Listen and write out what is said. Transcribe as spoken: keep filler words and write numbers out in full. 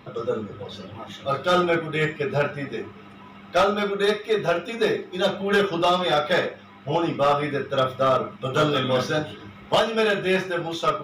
बदल में मौसम। और कल मैं को देख के धरती दे कल मैं को देख के धरती दे इन्हें कूड़े खुदा में आखे होनी बागी दे तरफदार बदलने मौसम। पंज मेरे देश दे मूसा